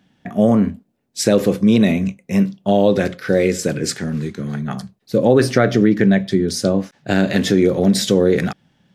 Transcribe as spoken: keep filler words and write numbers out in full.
my own self of meaning in all that craze that is currently going on. So always try to reconnect to yourself uh, and to your own story and